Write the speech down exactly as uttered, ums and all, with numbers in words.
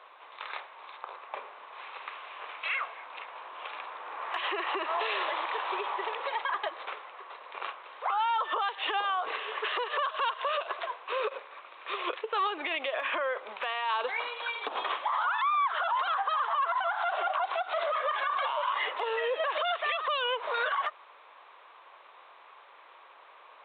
Oh, watch out! Someone's gonna get hurt bad.